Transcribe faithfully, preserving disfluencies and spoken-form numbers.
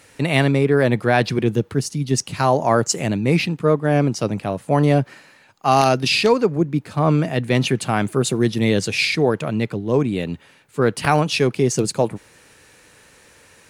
an animator and a graduate of the prestigious Cal Arts animation program in Southern California. Uh, the show that would become Adventure Time first originated as a short on Nickelodeon for a talent showcase that was called